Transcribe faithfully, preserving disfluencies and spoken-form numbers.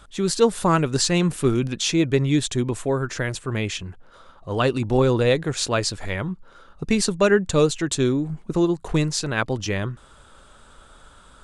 She was still fond of the same food that she had been used to before her transformation, a lightly boiled egg or slice of ham, a piece of buttered toast or two, with a little quince and apple jam.